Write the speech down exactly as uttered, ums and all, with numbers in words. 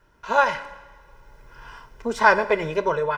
เฮ้ยผู้ชายมันเป็นอย่างนี้กันหมดเลยวะ